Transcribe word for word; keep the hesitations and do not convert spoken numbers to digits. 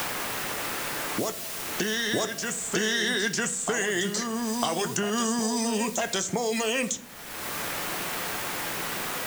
What did, what did you think, did you think I would do at this moment?